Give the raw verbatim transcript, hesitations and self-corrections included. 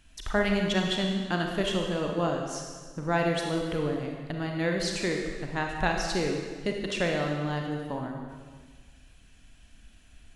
Parting injunction, unofficial though it was, the riders loped away, and my nervous troop, at half past two, hit the trail in lively form.